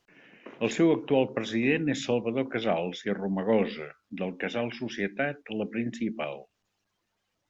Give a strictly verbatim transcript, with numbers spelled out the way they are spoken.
El seu actual president és Salvador Casals i Romagosa, del Casal Societat La Principal.